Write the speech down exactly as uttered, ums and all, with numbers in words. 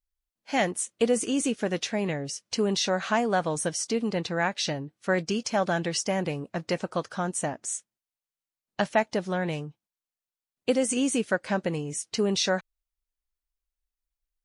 Hence, it is easy for the trainers to ensure high levels of student interaction for a detailed understanding of difficult concepts. Effective learning. It is easy for companies to ensure